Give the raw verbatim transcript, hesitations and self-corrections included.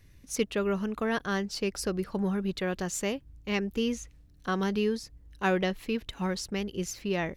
চিত্ৰগ্ৰহণ কৰা আন চে'ক ছবিসমূহৰ ভিতৰত আছে এম্পটিজ, আমাডিউছ আৰু দ্য ফিফ্থ হৰ্চমেন ইজ ফিয়াৰ।